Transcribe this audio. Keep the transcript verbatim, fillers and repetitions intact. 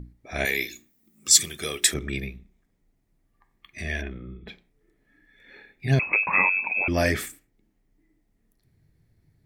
I was going to go to a meeting, and, you know, life